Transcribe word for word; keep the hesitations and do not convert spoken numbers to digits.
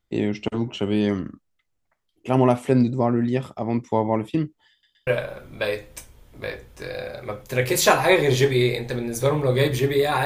Et euh, je t'avoue que j'avais euh, clairement la flemme de devoir le lire avant de pouvoir voir le film. بقت بقت آه، ما بتركزش على حاجه غير جي بي اي. انت بالنسبه لهم لو جايب جي بي اي